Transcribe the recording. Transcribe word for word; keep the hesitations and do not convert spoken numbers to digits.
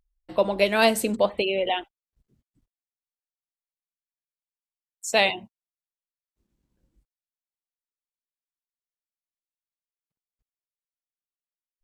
Como que no es imposible. Sí,